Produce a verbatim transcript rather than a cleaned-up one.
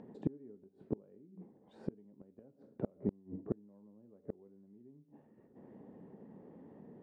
studio display, sitting at my desk, talking pretty normally like I would in a meeting.